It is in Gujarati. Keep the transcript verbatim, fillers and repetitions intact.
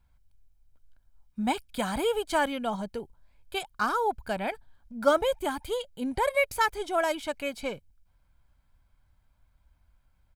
મેં ક્યારેય વિચાર્યું નહોતું કે આ ઉપકરણ ગમે ત્યાંથી ઈન્ટરનેટ સાથે જોડાઈ શકે છે.